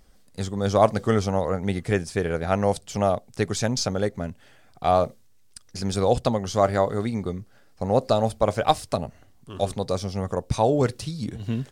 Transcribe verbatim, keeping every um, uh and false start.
eins og eins og Arnar Gunnlaugsson á mikið kredit fyrir því hann oft svona tekur sensa með leikmenn að til dæmis að Óttar Magnús var hjá, hjá Víkingum þá notaði hann oft bara fyrir aftanan mm-hmm. oft notaði svona svona eitthvað power tíu mm-hmm.